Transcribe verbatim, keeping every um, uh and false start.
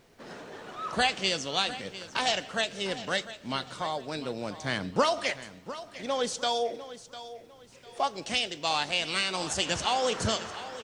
Crackheads are like that. I had a crackhead break my car window one time. Broke it. You know what he stole? Fucking candy bar I had lying on the seat. That's all he took.